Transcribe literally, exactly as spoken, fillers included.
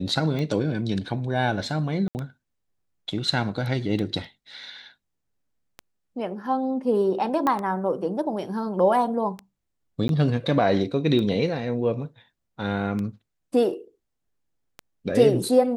sáu mươi mấy tuổi mà em nhìn không ra là sáu mấy luôn á, kiểu sao mà có thể vậy được trời. Nguyễn Hân thì em biết bài nào nổi tiếng nhất của Nguyễn Hân, đố em luôn. Nguyễn Hân hả? Cái bài gì có cái điệu nhảy là em quên mất. À, chị để em chị riêng